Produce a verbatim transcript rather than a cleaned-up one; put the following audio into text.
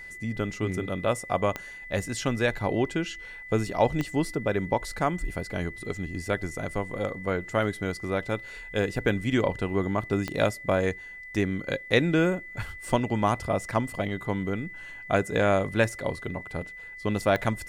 die dann schuld mhm. sind an das, aber es ist schon sehr chaotisch. Was ich auch nicht wusste bei dem Boxkampf, ich weiß gar nicht, ob es öffentlich ist, ich sage das einfach, weil Trimax mir das gesagt hat, ich habe ja ein Video auch darüber gemacht, dass ich erst bei dem Ende von Romatras Kampf reingekommen bin, als er Vlesk ausgenockt hat. So, und das war ja Kampf